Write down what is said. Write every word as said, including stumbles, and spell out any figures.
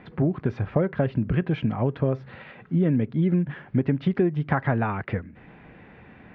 Das Buch des erfolgreichen britischen Autors Ian McEwan mit dem Titel Die Kakerlake.